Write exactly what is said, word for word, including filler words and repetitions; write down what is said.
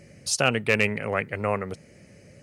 started getting like anonymous